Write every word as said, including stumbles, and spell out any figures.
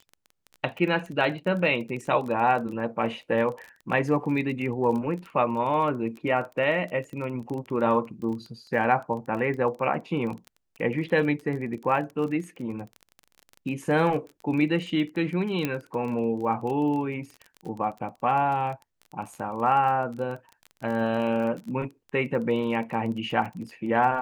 Aqui na cidade também tem salgado, né, pastel, mas uma comida de rua muito famosa, que até é sinônimo cultural aqui do Ceará, Fortaleza, é o pratinho, que é justamente servido em quase toda esquina. E são comidas típicas juninas, como o arroz, o vatapá, a salada, ah, muito, tem também a carne de charque desfiada,